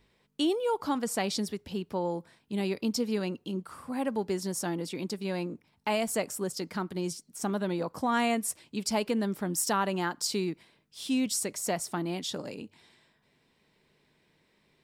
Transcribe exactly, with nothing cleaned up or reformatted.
In your conversations with people, you know, you're interviewing incredible business owners, you're interviewing A S X-listed companies, some of them are your clients, you've taken them from starting out to huge success financially.